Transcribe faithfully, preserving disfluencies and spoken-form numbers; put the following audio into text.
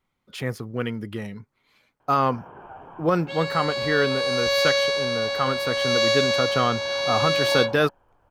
chance of winning the game. Um, one one comment here in the in the section in the comment section that we didn't touch on. Uh, Hunter said Des